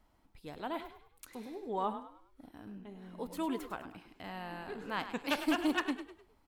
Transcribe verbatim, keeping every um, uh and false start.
pelare. Åh! Oh. Um, otroligt charmig. Uh, nej.